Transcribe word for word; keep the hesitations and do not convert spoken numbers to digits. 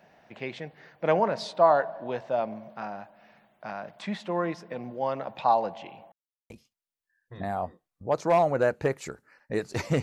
Education. But I want to start with um, uh, uh, two stories and one apology. Now, what's wrong with that picture? It's